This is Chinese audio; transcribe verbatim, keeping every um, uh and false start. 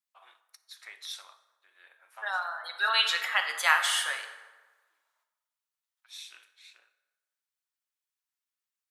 嗯，是可以吃了，对不对？很放心。对啊，也不用一直看着加水。是是。